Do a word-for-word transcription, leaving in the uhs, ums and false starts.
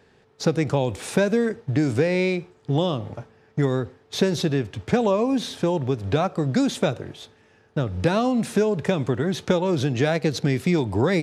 something called feather duvet lung. You're sensitive to pillows filled with duck or goose feathers. Now, down-filled comforters, pillows, and jackets may feel great